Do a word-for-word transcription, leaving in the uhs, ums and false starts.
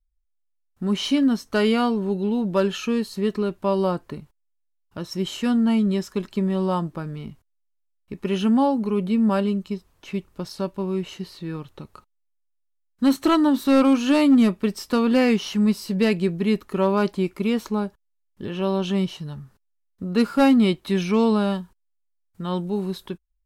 Мужчина стоял в углу большой светлой палаты, освещенной несколькими лампами, и прижимал к груди маленький, чуть посапывающий сверток. На странном сооружении, представляющем из себя гибрид кровати и кресла, лежала женщина. Дыхание тяжелое, на лбу выступил